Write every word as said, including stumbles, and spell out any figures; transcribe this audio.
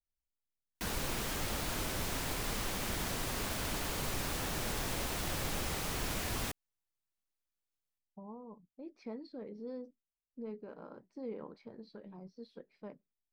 哦，诶，潜水是那个自由潜水还是水肺？